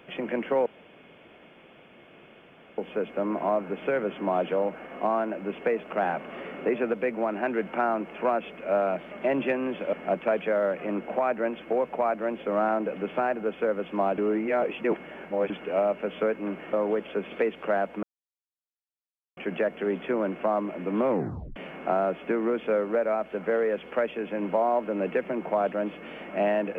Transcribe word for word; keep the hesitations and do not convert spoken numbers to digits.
Control system of the service module on the spacecraft. These are the big one hundred pound thrust uh, engines, uh, which are in quadrants, four quadrants around the side of the service module, uh, for certain for which the spacecraft trajectory to and from the moon. Uh, Stu Roosa read off the various pressures involved in the different quadrants, and